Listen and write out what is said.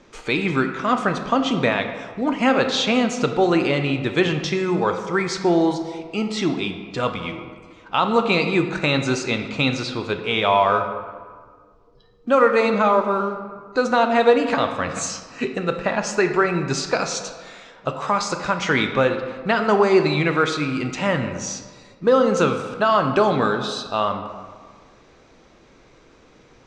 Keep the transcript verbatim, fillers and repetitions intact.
favorite conference punching bag won't have a chance to bully any Division two or three schools into a W. I'm looking at you, Kansas, and Kansas with an A R. Notre Dame, however, does not have any conference. In the past, they bring disgust across the country, but not in the way the university intends. Millions of non-domers, um,